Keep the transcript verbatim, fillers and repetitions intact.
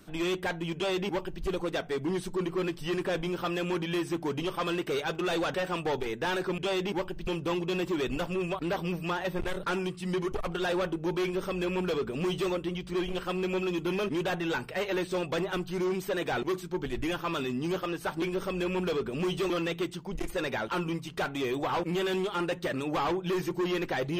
yooyu kàddu yu doye di waxi picc la ko jàppee bu ñu sukkandikoo nag ci yéenekaay bi nga xam ne moo di Les Échos di ñu xamal ni kay Abdoulaye Wade kay xam boobee daanaka doye di waxi picc moom dong dana ci wéet ndax mouvement ndax mouvement F N R ànd ci mbébétu Abdoulaye Wade boobee nga xam ne moom la bëgg muy jongante njiitu réew yi nga xam ne moom la ñu dënmal ñu daal di lànk ay élection bañ am ci réewum Sénégal Vox Populi di nga xamal ne ñi nga xam ne sax ñi nga xam ne moom la bëgg muy jongoon nekkee ci kujjeg Sénégal ànduñ ci kàddu yooyu waaw ñeneen ñu ànd ak kenn waaw Les Échos yéenekaay di